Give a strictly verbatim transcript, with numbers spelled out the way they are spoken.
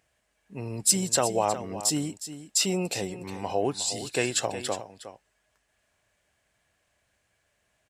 唔知就話唔知，千祈唔好自己創作